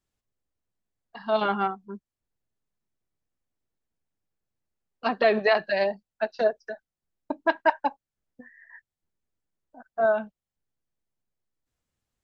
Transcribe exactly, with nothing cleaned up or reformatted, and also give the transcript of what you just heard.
हाँ हाँ हाँ। अटक जाता है। अच्छा अच्छा। हाँ